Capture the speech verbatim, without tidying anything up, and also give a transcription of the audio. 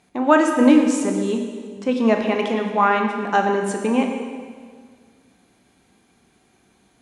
"And what is the news?" said he, taking a pannikin of wine from the oven and sipping it.